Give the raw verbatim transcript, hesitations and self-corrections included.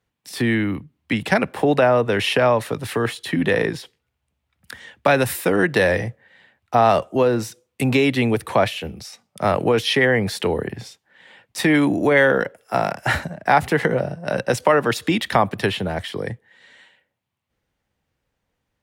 to be kind of pulled out of their shell for the first two days. By the third day, uh, was engaging with questions, uh, was sharing stories, to where uh, after, uh, as part of our speech competition, actually,